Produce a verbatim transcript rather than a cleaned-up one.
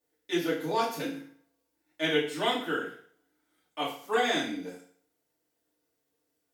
is a glutton and a drunkard, a friend